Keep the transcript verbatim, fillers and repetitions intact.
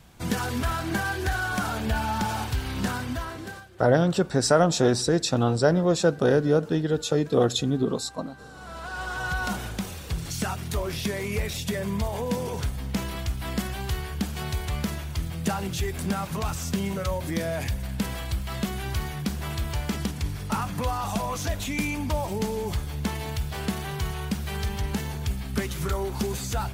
برای آنکه پسرم شایسته چنان زنی باشد باید یاد بگیرد چای دارچینی درست کند. Tančit na vlastním rově a blahořečím Bohu, byť v rouchu sa